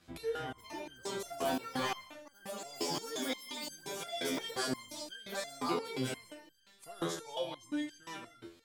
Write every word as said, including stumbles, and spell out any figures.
First, always make sure